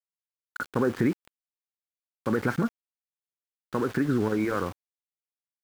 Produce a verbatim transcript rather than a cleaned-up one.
طبقه فريك، طبقه لحمه، طبقه فريك صغيره